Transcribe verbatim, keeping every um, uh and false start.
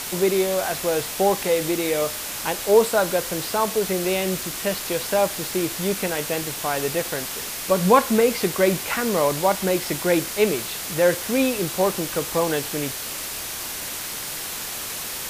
video as well as four K video, and also I've got some samples in the end to test yourself to see if you can identify the differences. But what makes a great camera, or what makes a great image? There are three important components we need